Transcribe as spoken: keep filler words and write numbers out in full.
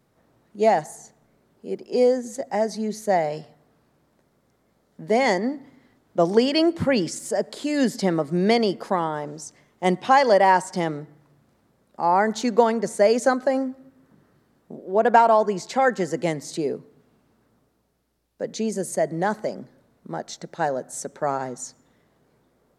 Yes, it is as you say. Then the leading priests accused him of many crimes, and Pilate asked him, "Aren't you going to say something? What about all these charges against you?" But Jesus said nothing, much to Pilate's surprise.